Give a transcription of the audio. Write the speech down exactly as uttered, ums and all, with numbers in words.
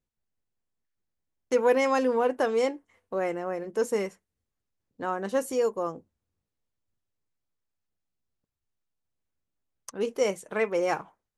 ¿Te pone de mal humor también? Bueno, bueno, entonces, no, no, yo sigo con, ¿viste? Es re peleado.